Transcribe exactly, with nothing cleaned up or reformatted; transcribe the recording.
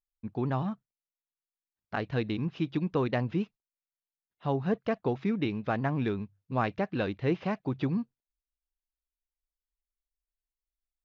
của nó. Tại thời điểm khi chúng tôi đang viết, hầu hết các cổ phiếu điện và năng lượng, ngoài các lợi thế khác của chúng,